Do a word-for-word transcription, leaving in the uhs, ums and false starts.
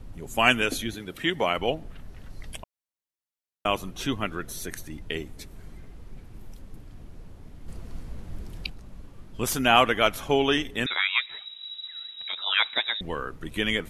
You'll find this using the Pew Bible, one thousand two hundred sixty-eight. Listen now to God's holy in word, beginning at